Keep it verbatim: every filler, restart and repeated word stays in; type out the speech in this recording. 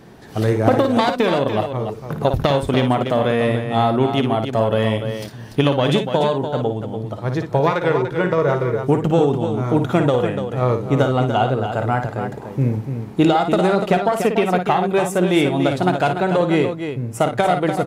But ಒಂದು ಮಾತು ಹೇಳೋರಲ್ಲ, ಕಫ್ತಾ ವಸೂಲಿ ಮಾಡ್ತಾವ್ರೆ, ಲೂಟಿ ಮಾಡ್ತಾವ್ರೆ, ಇಲ್ಲೊಬ್ಬ ಅಜಿತ್ ಪವಾರ್ ಹುಟ್ಟಬಹುದು ಅಂತ. ಅಜಿತ್ ಪವಾರ್ಗಳು ಹುಟ್ಟಬಹುದು, ಹುಟ್ಕೊಂಡವ್ರೆ. ಇದೆಲ್ಲ ಅಂದ್ರೆ ಆಗಲ್ಲ ಕರ್ನಾಟಕ. ಇಲ್ಲ ಆ ತರದ ಕೆಪಾಸಿಟಿ ಕಾಂಗ್ರೆಸ್ ಅಲ್ಲಿ ಒಂದಷ್ಟು ಜನ ಕರ್ಕೊಂಡೋಗಿ ಸರ್ಕಾರ ಬೆಳೆಸೋ